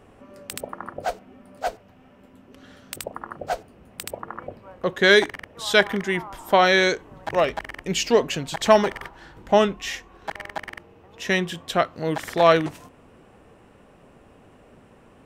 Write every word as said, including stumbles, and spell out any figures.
Okay, secondary fire. Right, instructions. Atomic punch. Change attack mode, fly with...